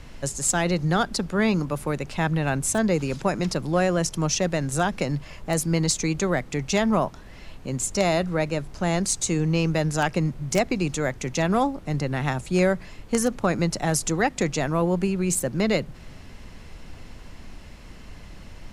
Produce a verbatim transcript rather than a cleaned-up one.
has decided not to bring before the cabinet on Sunday the appointment of loyalist Moshe Ben Zaken as Ministry Director General. Instead, Regev plans to name Ben Zaken Deputy Director General, and in a half year, his appointment as Director General will be resubmitted.